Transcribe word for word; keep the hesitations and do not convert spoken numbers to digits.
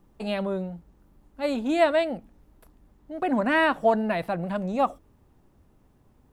ไงมึงไอ้เฮียแม่งมึงเป็นหัวหน้าคนไหนสัตว์มึงทำงี้กับ